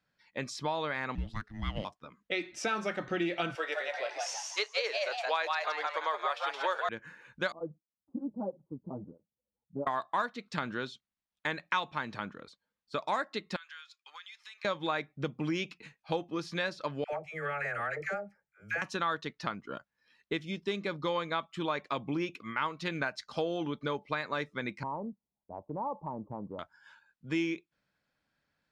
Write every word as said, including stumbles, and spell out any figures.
and smaller animals that can live off them. It sounds like a pretty unforgiving place. It is. That's why it's coming from a Russian word. There are two types of tundras. There are Arctic tundras and alpine tundras. So Arctic tundras, when you think of like the bleak hopelessness of walking around Antarctica, that's an Arctic tundra. If you think of going up to like a bleak mountain that's cold with no plant life of any kind, that's an alpine tundra. The